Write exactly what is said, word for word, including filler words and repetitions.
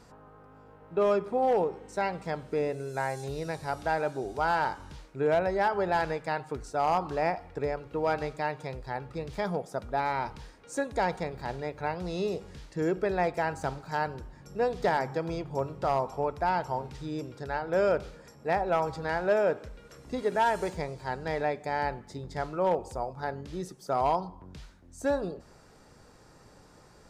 โดยผู้สร้างแคมเปญรายนี้นะครับได้ระบุว่าเหลือระยะเวลาในการฝึกซ้อมและเตรียมตัวในการแข่งขันเพียงแค่หกสัปดาห์ซึ่งการแข่งขันในครั้งนี้ถือเป็นรายการสำคัญเนื่องจากจะมีผลต่อโควต้าของทีมชนะเลิศและรองชนะเลิศที่จะได้ไปแข่งขันในรายการชิงแชมป์โลกสองพันยี่สิบสองซึ่ง